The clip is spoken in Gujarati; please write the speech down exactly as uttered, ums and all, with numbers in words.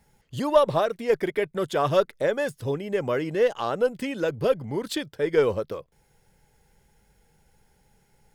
યુવા ભારતીય ક્રિકેટનો ચાહક એમ.એસ. ધોનીને મળીને આનંદથી લગભગ મૂર્છિત થઈ ગયો હતો.